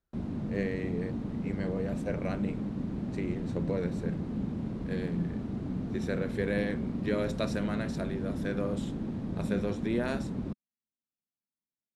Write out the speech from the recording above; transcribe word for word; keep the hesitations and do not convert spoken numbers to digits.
eh, y me voy a hacer running. Sí, eso puede ser. Eh, si se refiere, yo esta semana he salido hace dos, hace dos días